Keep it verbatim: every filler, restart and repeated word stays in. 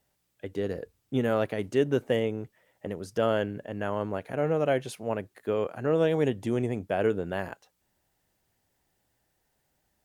I did it. You know, like I did the thing and it was done. And now I'm like, I don't know that I just want to go. I don't know that I'm going to do anything better than that.